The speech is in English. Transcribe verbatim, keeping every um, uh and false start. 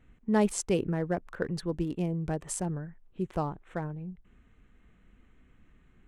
Nice state my rep curtains will be in by the summer, he thought, frowning.